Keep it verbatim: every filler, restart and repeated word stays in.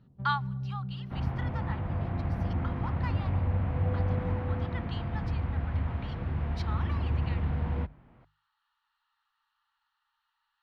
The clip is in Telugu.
ఆ ఉద్యోగి విస్తృత నైపుణ్యం చూసి అవాక్కయ్యాను. అతను మొదట టీంలో చేరినప్పటి నుండి చాలా ఎదిగాడు.